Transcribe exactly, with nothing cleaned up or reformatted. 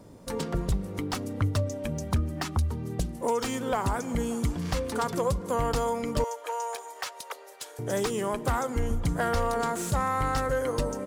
orí làání ká tó tọrọ ń gbogbo ẹ̀yin ọ̀tá mi ẹ rọra sáré o.